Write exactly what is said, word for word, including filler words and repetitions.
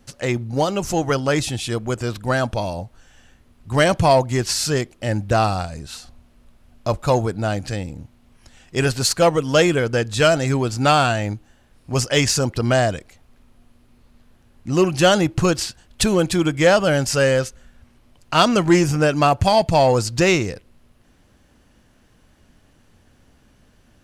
a wonderful relationship with his grandpa. Grandpa gets sick and dies of COVID nineteen. It is discovered later that Johnny, who was nine, was asymptomatic. Little Johnny puts two and two together and says, I'm the reason that my pawpaw is dead.